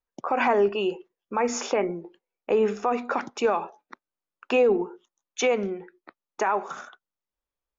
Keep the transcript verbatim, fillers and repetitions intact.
Corhelgi, Maes Llyn, ei foicotio, Gyw, Jin, Dawch.